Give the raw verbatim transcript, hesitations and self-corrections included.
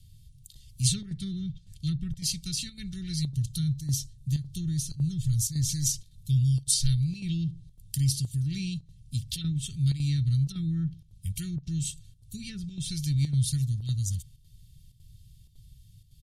Y sobre todo, la participación en roles importantes de actores no franceses como Sam Neill, Christopher Lee y Klaus Maria Brandauer, entre otros, cuyas voces debieron ser dobladas al